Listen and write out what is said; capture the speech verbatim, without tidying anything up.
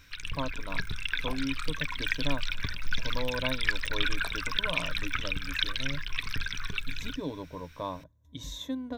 パートナー、そういう人たちですら、このラインを超えるっていうことはできないんですよね。いちびょうどころか、一瞬だ